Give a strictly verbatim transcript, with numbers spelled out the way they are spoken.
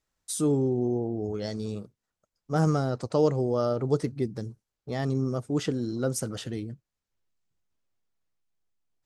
سو يعني مهما تطور هو روبوتك جدا، يعني ما فيهوش اللمسة البشرية.